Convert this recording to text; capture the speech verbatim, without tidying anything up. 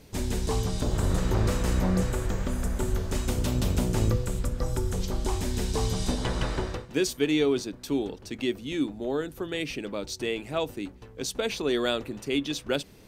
This video is a tool to give you more information about staying healthy, especially around contagious respiratory